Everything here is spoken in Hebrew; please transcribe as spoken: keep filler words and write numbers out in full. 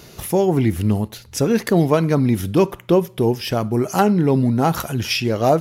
לחפור ולבנות, צריך כמובן גם לבדוק טוב טוב שהבולען לא מונח על שייריו